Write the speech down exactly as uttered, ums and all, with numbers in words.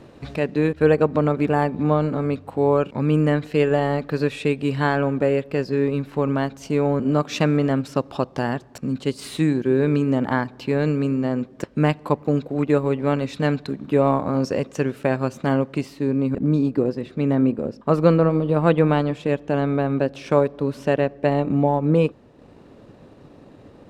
Kedő, főleg abban a világban, amikor a mindenféle közösségi hálón beérkező információnak semmi nem szab határt. Nincs egy szűrő, minden átjön, mindent megkapunk úgy, ahogy van, és nem tudja az egyszerű felhasználó kiszűrni, hogy mi igaz és mi nem igaz. Azt gondolom, hogy a hagyományos értelemben vett sajtó szerepe ma még